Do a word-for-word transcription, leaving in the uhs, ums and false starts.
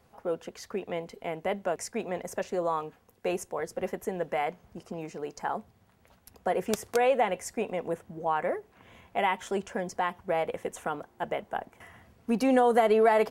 roach excrement and bed bug excrement, especially along baseboards, but if it's in the bed, you can usually tell. But if you spray that excrement with water, it actually turns back red if it's from a bed bug. We do know that eradication